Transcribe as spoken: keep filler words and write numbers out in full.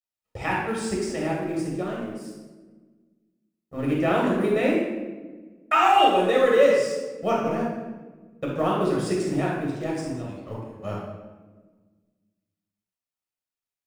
Packers six and a half against the Giants. You want to get down to Green Bay? Oh, and there it is. What? What happened? The Broncos are six and a half against Jacksonville. Okay, wow.